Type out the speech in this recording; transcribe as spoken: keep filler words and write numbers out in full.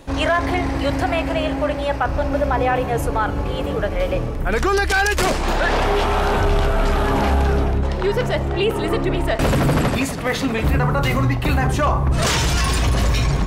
ഇറാഖിൽ യുദ്ധമേഖലയിൽ കുടുങ്ങിയ പത്തൊൻപത് മലയാളി നഴ്സുമാർ ഭീതിയുടെ നിഴലിൽ. Yusuf sir, please listen to me, sir. This situation will be killed. I'm sure.